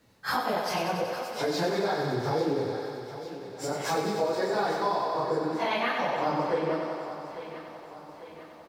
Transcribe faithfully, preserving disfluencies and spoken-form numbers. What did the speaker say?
เข้าไปใช้ระบบใช้ใช้ไม่ได้หรือใช้เลยใครที่พอใช้ได้ก็มาเป็นมาเป็น